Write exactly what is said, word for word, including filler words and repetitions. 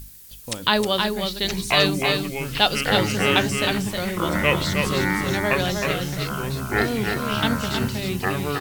I was I was a Christian, so, so that was cool because I was sitting with a girl who wasn't Christian, so whenever I realised it, I was like, oh, I'm a Christian too.